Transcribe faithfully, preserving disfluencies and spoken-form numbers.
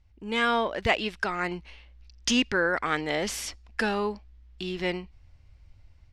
Now that you've gone deeper on this, go even